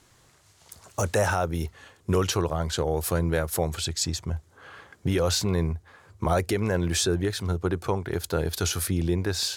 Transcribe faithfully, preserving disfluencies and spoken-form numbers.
Og der har vi nul tolerance over for enhver form for sexisme. Vi er også sådan en meget gennemanalyseret virksomhed på det punkt, efter, efter Sofie Lindes